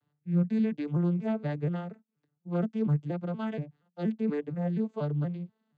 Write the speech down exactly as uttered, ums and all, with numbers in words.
Utility म्हणून घ्या WagonR. वरती म्हटल्याप्रमाणे अल्टिमेट व्हॅल्यू फॉर मनी